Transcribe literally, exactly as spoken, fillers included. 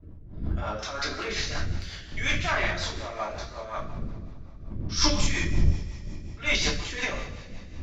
呃，它这个历史点，因为战元素的话，这个数据类型不确定，